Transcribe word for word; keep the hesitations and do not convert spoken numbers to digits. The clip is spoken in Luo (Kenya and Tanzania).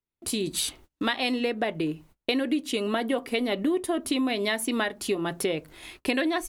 Tich, ma en Labour Day, en odiechieng' ma Jo Kenya duto timo e nyasi mar tiyo matek, kendo nyasi